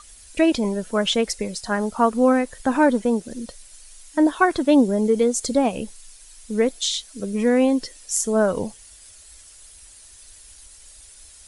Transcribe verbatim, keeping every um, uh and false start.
Drayton before Shakespeare's time called Warwick the heart of England, and the heart of England it is today, rich, luxuriant, slow.